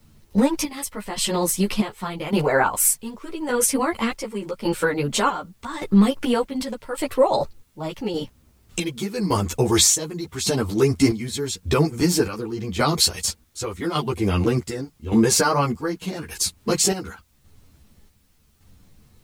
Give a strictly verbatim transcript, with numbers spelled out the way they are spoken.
LinkedIn has professionals you can't find anywhere else, including those who aren't actively looking for a new job, but might be open to the perfect role, like me. In a given month, over seventy percent of LinkedIn users don't visit other leading job sites. So if you're not looking on LinkedIn, you'll miss out on great candidates like Sandra.